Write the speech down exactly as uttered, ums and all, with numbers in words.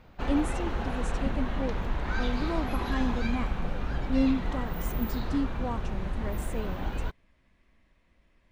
Instinct has taken hold. A little behind the neck, Lynn darts into deep water with her assailant.